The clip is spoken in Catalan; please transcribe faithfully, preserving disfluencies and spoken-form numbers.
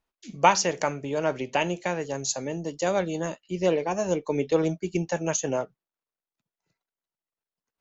Va ser campiona britànica de llançament de javelina i delegada del Comitè Olímpic Internacional.